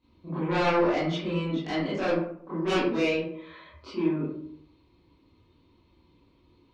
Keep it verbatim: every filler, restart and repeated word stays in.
grow and change, and it's a great way to